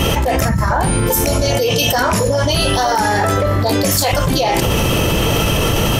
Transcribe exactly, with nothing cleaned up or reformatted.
रखा था, जिसमें मेरी बेटी का उन्होंने डेंटल चेकअप किया था।